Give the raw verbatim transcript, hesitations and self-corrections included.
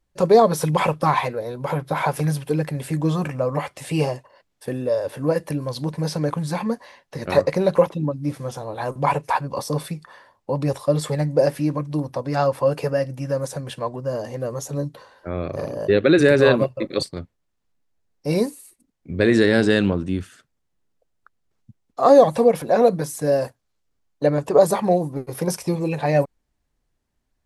طبيعة، بس البحر بتاعها حلو يعني. البحر بتاعها في ناس بتقول لك ان في جزر لو رحت فيها في ال... في الوقت المظبوط مثلا ما يكونش زحمة، تت- اه. اكنك رحت المالديف مثلا ولا حاجة. البحر بتاعها بيبقى صافي وابيض خالص، وهناك بقى فيه برضو طبيعة وفواكه بقى جديدة مثلا مش موجودة هنا مثلا. اه، آه، هي بالي زيها زي بتبقى بقى المالديف اصلا. ايه. بالي زيها زي المالديف. اه يعتبر في الاغلب، بس آه، لما بتبقى زحمة وب- في ناس كتير بتقول لك عليها.